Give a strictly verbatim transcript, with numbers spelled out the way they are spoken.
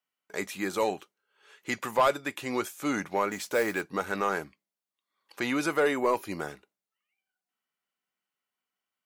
eighty years old. He had provided the king with food while he stayed at Mahanaim, for he was a very wealthy man.